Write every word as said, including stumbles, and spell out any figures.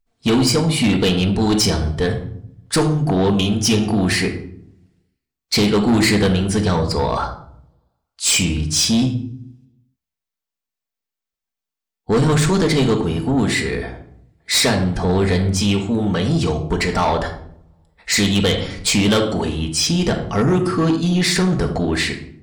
由肖旭为您播讲的中国民间故事。这个故事的名字叫做娶妻。我要说的这个鬼故事，汕头人几乎没有不知道的，是一位娶了鬼妻的儿科医生的故事。